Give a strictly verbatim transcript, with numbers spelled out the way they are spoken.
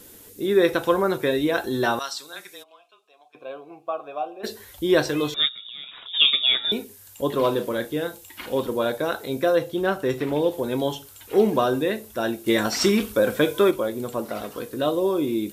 Y de esta forma nos quedaría la base. Una vez que tengamos esto, tenemos que traer un par de baldes y hacerlos. Otro balde por aquí, otro por acá. En cada esquina de este modo ponemos un balde, tal que así, perfecto. Y por aquí nos falta por este lado y